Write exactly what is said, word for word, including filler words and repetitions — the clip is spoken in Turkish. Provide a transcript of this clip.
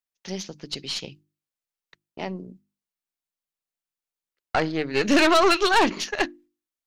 Stres atıcı bir şey. Yani ayıya bile dönem alırlardı.